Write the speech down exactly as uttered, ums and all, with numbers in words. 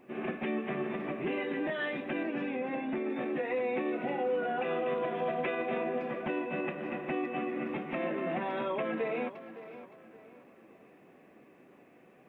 It's nice to hear you say hello. And how are they?